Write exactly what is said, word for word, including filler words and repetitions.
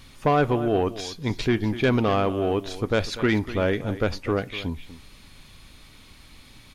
Five awards, including Gemini Awards for Best Screenplay and Best Direction.